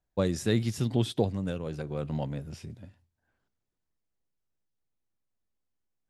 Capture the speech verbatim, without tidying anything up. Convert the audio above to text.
Mas é que vocês não estão se tornando heróis agora, no momento, assim, né?